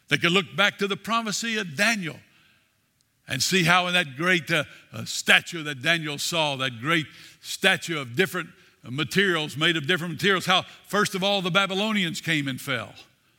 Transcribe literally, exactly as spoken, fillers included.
They could look back to the prophecy of Daniel and see how in that great uh, uh, statue that Daniel saw, that great statue of different materials, made of different materials, how first of all the Babylonians came and fell.